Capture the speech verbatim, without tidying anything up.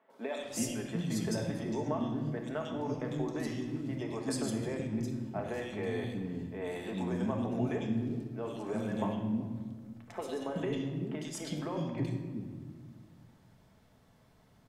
L'article, je suis de la ville de Goma, maintenant pour imposer une négociation directe avec euh, euh, le gouvernement congolais, notre gouvernement, il faut se demander qu'est-ce qui bloque